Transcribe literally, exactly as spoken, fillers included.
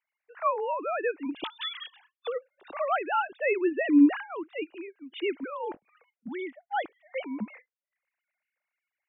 I can't stay with them now, take you to Chibnall. With, I think...